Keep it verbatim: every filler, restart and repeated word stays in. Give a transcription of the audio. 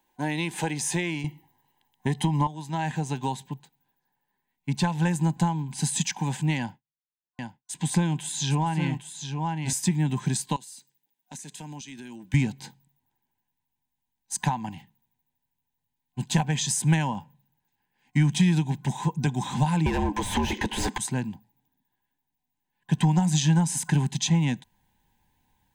на едни фарисеи, ето много знаеха за Господ. И тя влезна там с всичко в нея. С последното си желание, последното си желание да стигне до Христос. А след това може и да я убият с камъни. Но тя беше смела и отиде да го, да го хвали и да му послужи като за последно. Като онази жена с кръвотечението.